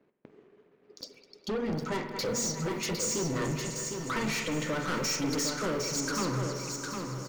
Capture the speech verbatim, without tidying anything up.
During practice, Richard Seaman crashed into a house and destroyed his car.